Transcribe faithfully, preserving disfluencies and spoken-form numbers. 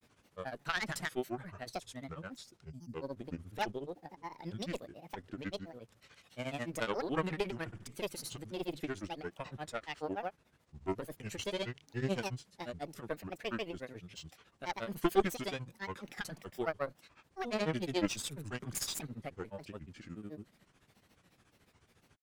contact for assessment and notes will be available immediately, effectively, immediately. And uh, what I'm going to do is with native features like contact for both interested in and from my previous versions. Focusing on contact for when it is just some technology to